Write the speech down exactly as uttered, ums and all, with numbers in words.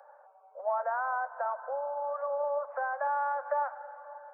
ولا تقولوا ثلاثة